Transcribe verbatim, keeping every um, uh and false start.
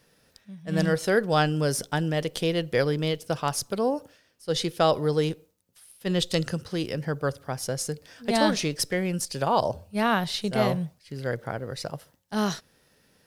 Mm-hmm. And then her third one was unmedicated, barely made it to the hospital. So she felt really finished and complete in her birth process. And yeah. I told her she experienced it all. Yeah, she so did. She's very proud of herself. Uh,